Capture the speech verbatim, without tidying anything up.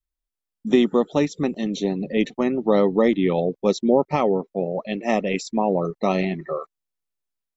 The replacement engine, a twin-row radial, was more powerful and had a smaller diameter.